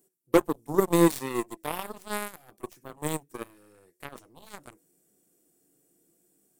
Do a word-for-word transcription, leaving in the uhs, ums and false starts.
dopo due mesi di pausa, principalmente casa mia,